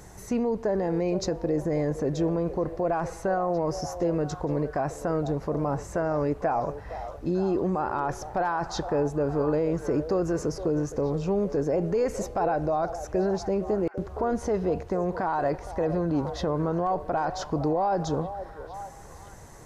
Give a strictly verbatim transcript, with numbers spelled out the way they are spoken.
Simultaneamente a presença de uma incorporação ao sistema de comunicação, de informação e tal, e uma, as práticas da violência e todas essas coisas estão juntas, é desses paradoxos que a gente tem que entender. Quando você vê que tem um cara que escreve um livro que chama Manual Prático do Ódio,